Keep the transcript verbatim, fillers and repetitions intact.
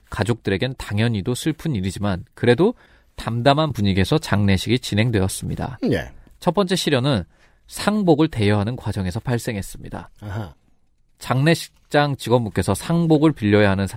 가족들에겐 당연히도 슬픈 일이지만 그래도 담담한 분위기에서 장례식이 진행되었습니다. 예. 첫 번째 시련은 상복을 대여하는 과정에서 발생했습니다. 아하. 장례식장 직원분께서 상복을 빌려야 하는